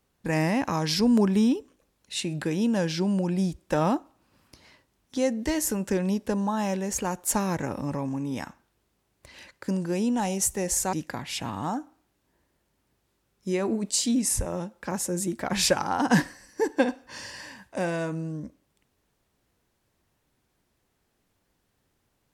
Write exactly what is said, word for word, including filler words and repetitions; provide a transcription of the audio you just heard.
Re, a jumuli și găină jumulită e des întâlnită mai ales la țară în România. Când găina este, să zic așa, e ucisă, ca să zic așa, um,